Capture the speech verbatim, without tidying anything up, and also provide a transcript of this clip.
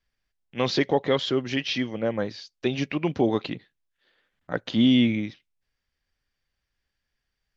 Não sei qual que é o seu objetivo, né? Mas tem de tudo um pouco aqui. Aqui